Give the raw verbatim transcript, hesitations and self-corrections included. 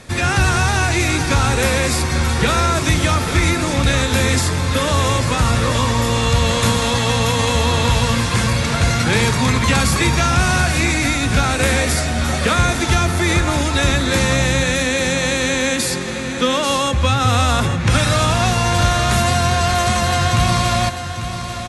Οι καρές για δυο αφήνουνε λες το παρόν. Έχουν πιαστικά οι χαρές για δυο αφήνουνε λες το παρόν.